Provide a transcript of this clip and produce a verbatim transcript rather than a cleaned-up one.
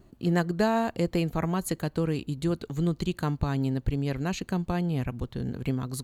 Иногда это информация, которая идет внутри компании. Например, в нашей компании, я работаю в Remax